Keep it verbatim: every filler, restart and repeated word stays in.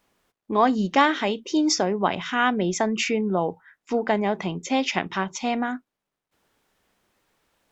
我依家喺天水圍蝦尾新村路，附近有停車場泊車嗎